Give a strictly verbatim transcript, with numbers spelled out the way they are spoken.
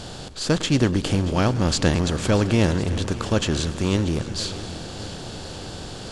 Such either became wild mustangs or fell again into the clutches of the Indians.